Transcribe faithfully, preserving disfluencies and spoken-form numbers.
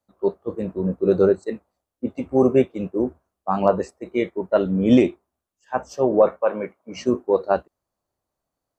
তথ্য কিন্তু উনি তুলে ধরেছেন। ইতিপূর্বে কিন্তু বাংলাদেশ থেকে টোটাল মিলে সাতশো ওয়ার্ক পারমিট ইস্যুর কথা